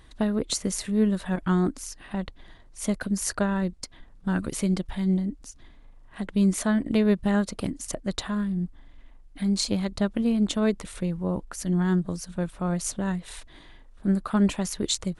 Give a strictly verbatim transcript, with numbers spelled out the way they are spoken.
by which this rule of her aunt's had circumscribed Margaret's independence, had been silently rebelled against at the time, and she had doubly enjoyed the free walks and rambles of her forest life, from the contrast which they